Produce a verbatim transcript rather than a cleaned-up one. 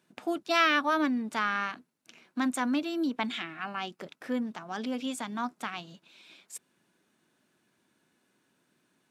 พูดยากว่ามันจะ มันจะไม่ได้มีปัญหาอะไรเกิดขึ้น แต่ว่าเลือกที่จะนอกใจ